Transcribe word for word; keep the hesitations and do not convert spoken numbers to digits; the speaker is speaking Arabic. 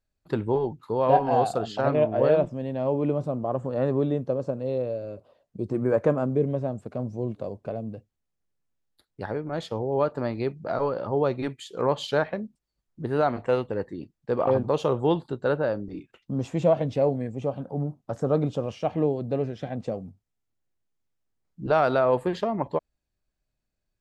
الفوج، هو اول ما لا، وصل الشحن حاجه الموبايل. يعرف منين؟ هو بيقول لي مثلا بعرفه، يعني بيقول لي انت مثلا ايه بت- بيبقى كام امبير مثلا في كام فولت او الكلام ده. يا حبيبي ماشي، هو وقت ما يجيب أو هو يجيب ش- راس شاحن بتدعم من تلاتة وتلاتين، تبقى حلو. حداشر فولت تلاتة امبير. مش في شواحن شاومي، في شواحن اوبو، بس الراجل رشح له اداله شاحن شاومي. لا لا، هو في شحن مقطوع.